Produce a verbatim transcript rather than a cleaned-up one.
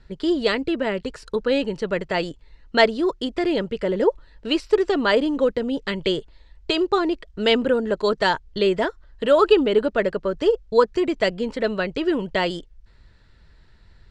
కి యాంటీబయాటిక్స్ ఉపయోగించబడతాయి మరియు ఇతర ఎంపికలలో విస్తృత మైరింగోటమీ అంటే టిమ్పానిక్ మెంబ్రేన్లో కోత లేదా రోగి మెరుగుపడకపోతే ఒత్తిడి తగ్గించడం వంటివి ఉంటాయి.